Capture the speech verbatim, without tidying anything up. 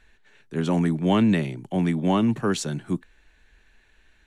There's only one name, only one person who